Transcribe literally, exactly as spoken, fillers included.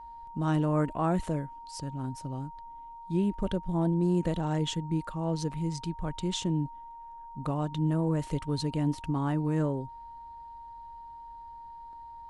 My lord Arthur, said Launcelot, ye put upon me that I should be cause of his departition. God knoweth it was against my will.